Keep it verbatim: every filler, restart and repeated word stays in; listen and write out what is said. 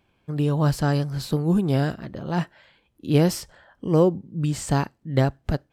Dewasa yang sesungguhnya adalah yes, lo bisa dapet